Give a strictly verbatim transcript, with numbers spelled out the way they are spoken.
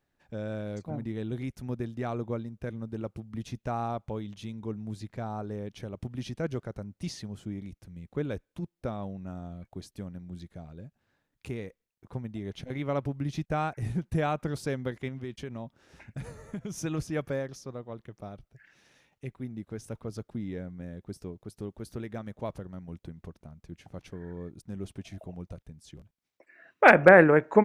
eh, sì. come dire, il ritmo del dialogo all'interno della pubblicità, poi il jingle musicale, cioè la pubblicità gioca tantissimo sui ritmi, quella è tutta una questione musicale che, come dire, ci arriva la pubblicità e il teatro sembra che invece no, se lo sia perso da qualche parte. E quindi questa cosa qui, eh, questo, questo, questo legame qua per me è molto importante, io ci faccio nello specifico molta attenzione. Beh, è bello, è come